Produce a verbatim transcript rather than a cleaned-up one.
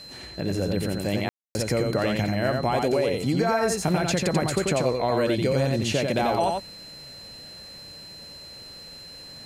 That is a different thing. Access code Guardian Chimera. By the way, if you guys have not checked out my Twitch already, go ahead and check it out.